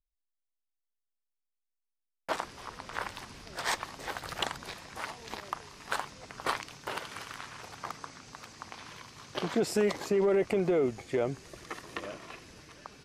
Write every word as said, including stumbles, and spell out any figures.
Just see see what it can do, Jim.